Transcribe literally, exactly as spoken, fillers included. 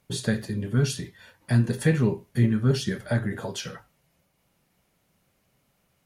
State University and the Federal University of Agriculture.